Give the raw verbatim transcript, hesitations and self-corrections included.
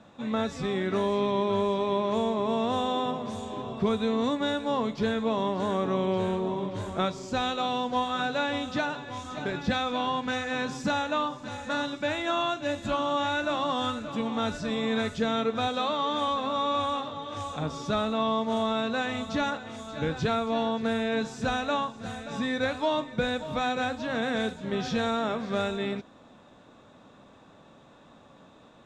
مسیرو کدوم موکبارو السلام علیک به جوامع السلام من به یاد تو الان تو مسیر کربلا السلام علیک به جوامع السلام زیر قبه فرجت میشه اولین